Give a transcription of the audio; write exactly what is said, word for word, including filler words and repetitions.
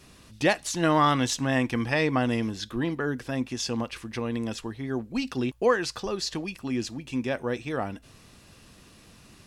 Debts no honest man can pay. My name is Greenberg. Thank you so much for joining us. We're here weekly, or as close to weekly as we can get right here on